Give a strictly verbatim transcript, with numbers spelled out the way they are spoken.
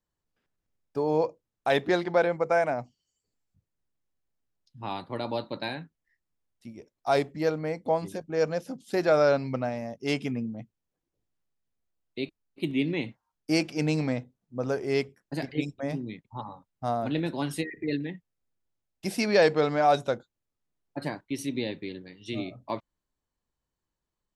तो आईपीएल के बारे में पता है ना? हाँ, थोड़ा बहुत पता है। ठीक है, आईपीएल में कौन जी। से प्लेयर ने सबसे ज्यादा रन बनाए हैं एक इनिंग में? एक ही दिन में? एक इनिंग में, मतलब एक अच्छा, एक इनिंग में। दिन में, हाँ। हाँ, मतलब मैं कौन से आईपीएल में? किसी भी आईपीएल में आज तक। अच्छा, किसी भी आईपीएल में, जी। हाँ,